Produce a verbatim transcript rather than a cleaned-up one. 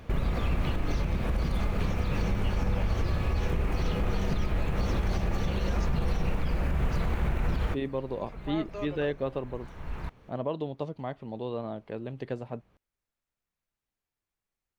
في برضه اه في في زي قطر برضه. انا برضه متفق معاك في الموضوع ده، انا كلمت كذا حد